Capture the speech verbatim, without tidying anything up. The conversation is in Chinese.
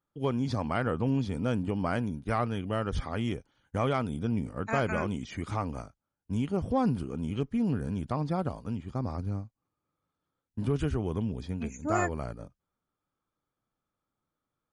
如果你想买点东西，那你就买你家那边的茶叶，然后让你的女儿代表你去看看。你一个患者，你一个病人，你当家长的，你去干嘛去啊？你说这是我的母亲给您带过来的。